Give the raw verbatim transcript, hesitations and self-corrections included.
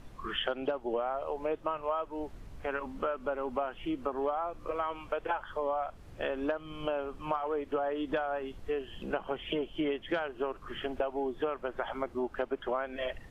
کوشەندە بووە ئومێدمان وابوو بەرەوباشی بڕوا بەڵام بەداخەوە لەم ماوەی دواییدا نەخۆشیەکی ئێجگار زۆر کوشندە بوو زۆر بە زەحمەت بوو کە بتوانێت